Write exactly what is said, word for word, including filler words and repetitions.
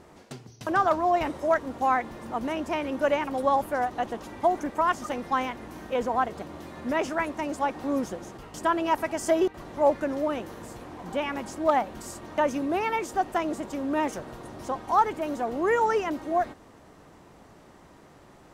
Another really important part of maintaining good animal welfare at the poultry processing plant is auditing, measuring things like bruises, stunning efficacy, broken wings, damaged legs, because you manage the things that you measure. So auditing is a really important